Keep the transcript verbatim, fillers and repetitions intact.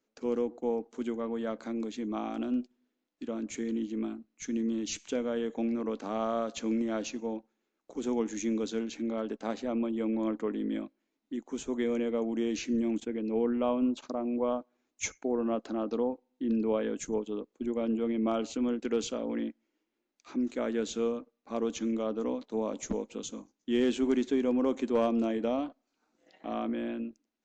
더럽고 부족하고 약한 것이 많은 이러한 죄인이지만 주님이 십자가의 공로로 다 정리하시고 구속을 주신 것을 생각할 때 다시 한번 영광을 돌리며 이 구속의 은혜가 우리의 심령 속에 놀라운 사랑과 축복으로 나타나도록 인도하여 주옵소서. 부족한 종의 말씀을 들었사오니 함께하셔서 바로 증가하도록 도와주옵소서. 예수 그리스도 이름으로 기도합나이다. 아멘.